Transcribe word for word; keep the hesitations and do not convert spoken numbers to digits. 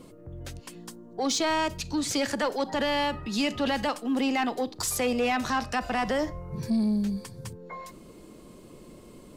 O'sha tikuv sexida o'tirib, yerto'lada umringlarni o'tkazsanglar ham xalq gapiradi. Hmm.